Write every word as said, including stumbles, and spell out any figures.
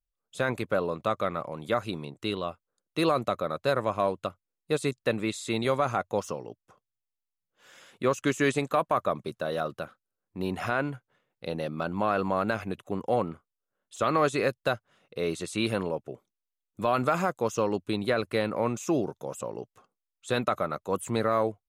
Sänkipellon takana on Jahimin tila, tilan takana tervahauta ja sitten vissiin jo vähän Kosolup. Jos kysyisin kapakan pitäjältä, niin hän, enemmän maailmaa nähnyt kuin on, sanoisi, että ei se siihen lopu, vaan Vähä-Kosolupin jälkeen on Suur-Kosolup, sen takana Kotsmirau